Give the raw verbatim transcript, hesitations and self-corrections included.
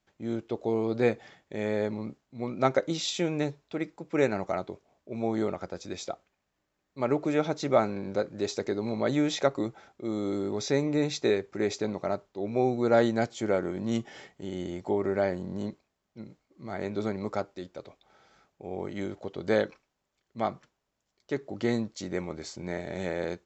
いうところで、えー、もう、もうなんか一瞬ねトリックプレーなのかなと思うような形でした。まあ、ろくじゅうはちばんでしたけども、まあ、有資格を宣言してプレーしてるのかなと思うぐらいナチュラルにゴールラインに、まあ、エンドゾーンに向かっていったということで、まあ、結構現地でもですね、えー、っ